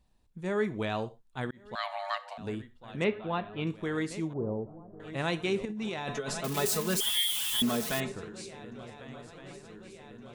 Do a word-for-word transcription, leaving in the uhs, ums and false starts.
Very well, I replied. Make what inquiries you will, and I gave him the address of my solicitor and my bankers.